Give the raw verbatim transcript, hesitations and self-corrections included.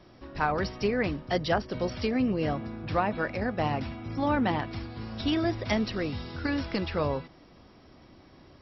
power steering, adjustable steering wheel, driver airbag, floor mats, keyless entry, cruise control.